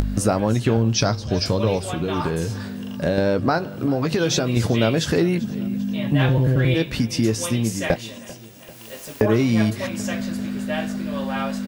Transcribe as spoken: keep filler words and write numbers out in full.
زمانی که اون شخص خوشحال و آسوده بوده. من موقعی که داشتم میخوندمش خیلی پی تی اس دی میدیدم.